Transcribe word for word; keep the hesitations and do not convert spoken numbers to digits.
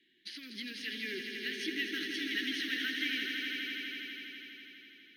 Sans dino sérieux, la cible est partie, la mission est ratée.